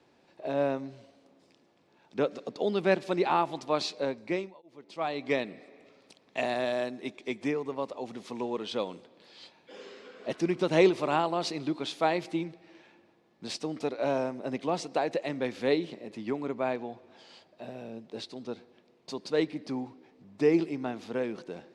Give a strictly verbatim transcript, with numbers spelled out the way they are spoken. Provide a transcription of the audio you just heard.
Um, de, het onderwerp van die avond was uh, Game Over, Try Again. En ik, ik deelde wat over de verloren zoon. En toen ik dat hele verhaal las in Lucas vijftien, er stond er, uh, en ik las het uit de N B V, uit de Jongerenbijbel, uh, daar stond er tot twee keer toe, deel in mijn vreugde.